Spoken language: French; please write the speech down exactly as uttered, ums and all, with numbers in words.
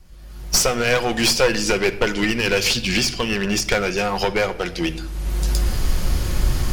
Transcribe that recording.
Sa mère, Augusta Elizabeth Baldwin, est la fille du vice-premier ministre canadien Robert Baldwin.